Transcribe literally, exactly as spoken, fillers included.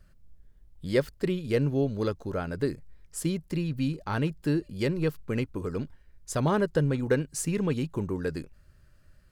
F three N O மூலக்கூறானது C three we அனைத்து N F பிணைப்புகளும் சமானத்தன்மையுடன் சீர்மையைக் கொண்டுள்ளது.